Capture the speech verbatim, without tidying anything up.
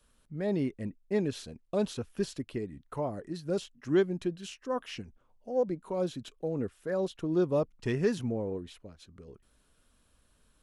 Many an innocent, unsophisticated car is thus driven to destruction, all because its owner fails to live up to his moral responsibility.